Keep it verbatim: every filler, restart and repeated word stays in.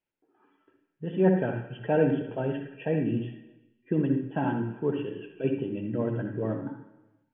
This aircraft was carrying supplies for Chinese Kuomintang forces fighting in northern Burma.